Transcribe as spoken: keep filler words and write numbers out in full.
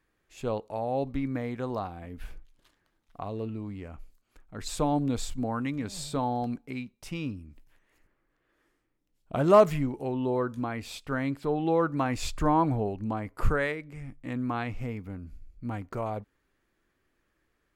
shall all be made alive. Hallelujah. Our psalm this morning is Psalm eighteen. I love you, O Lord, my strength, O Lord, my stronghold, my crag and my haven, my God.